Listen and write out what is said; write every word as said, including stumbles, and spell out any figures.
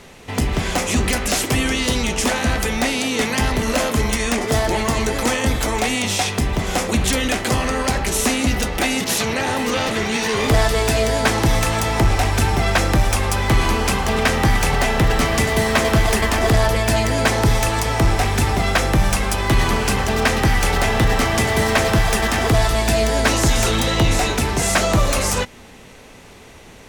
You got the spirit and you're driving me, and I'm loving you. We're on the Grand Corniche. We turned a corner, I can see the beach, and I'm loving you. Loving you.